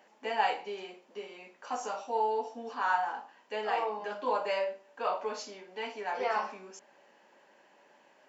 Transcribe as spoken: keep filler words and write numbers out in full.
then like they they cause a whole hoo-ha lah then like oh. the two of them go approach him then he like very yeah. confused